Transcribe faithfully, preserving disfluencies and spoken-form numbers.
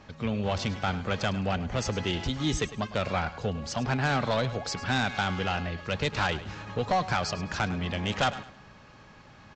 กรุงวอชิงตันประจำวันพฤหัสบดีที่ยี่สิบมกราคมสองพันห้าร้อยหกสิบห้าตามเวลาในประเทศไทยหัวข้อข่าวสำคัญมีดังนี้ครับ